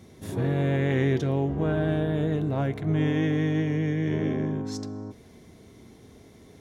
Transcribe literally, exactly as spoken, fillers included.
fade away like mist.